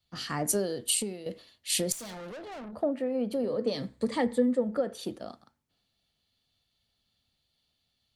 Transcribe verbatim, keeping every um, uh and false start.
孩子去实现。我觉得这种控制欲就有点不太尊重个体的